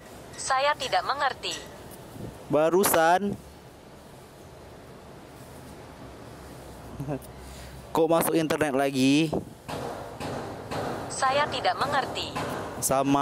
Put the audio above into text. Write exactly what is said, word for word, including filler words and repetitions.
Saya tidak mengerti. Barusan. Kok masuk internet lagi? Saya tidak mengerti. Sama